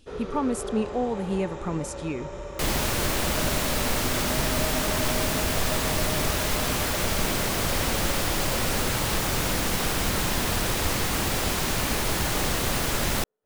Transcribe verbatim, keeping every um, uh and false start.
He promised me all that he ever promised you.